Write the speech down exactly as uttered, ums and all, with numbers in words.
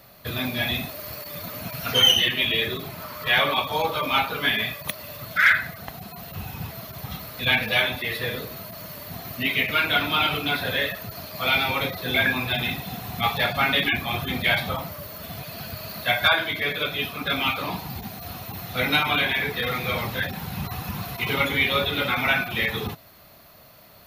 కానీ అటువంటిది ఏమీ లేదు. కేవలం అపోహతో మాత్రమే ఇలాంటి దాడులు చేశారు. మీకు ఎటువంటి అనుమానాలు ఉన్నా సరే ఫలానా వాడికి చెల్లని ఉందని మాకు చెప్పండి, మేము కౌన్సిలింగ్ చేస్తాం. చట్టాన్ని మీ చేతిలో తీసుకుంటే మాత్రం పరిణామాలు అనేవి తీవ్రంగా ఉంటాయి. ఇటువంటివి ఈ రోజుల్లో నమ్మడానికి లేదు.